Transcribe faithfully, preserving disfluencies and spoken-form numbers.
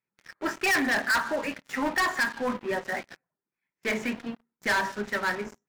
उसके अंदर आपको एक छोटा सा कोड दिया जाएगा, जैसे कि चार सौ चवालीस